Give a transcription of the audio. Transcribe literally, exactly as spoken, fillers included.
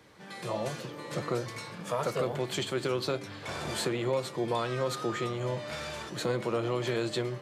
No, takhle, Fakt, takhle po tři čtvrtě roce úsilího a zkoumání a zkoušení už se mi podařilo, že jezdím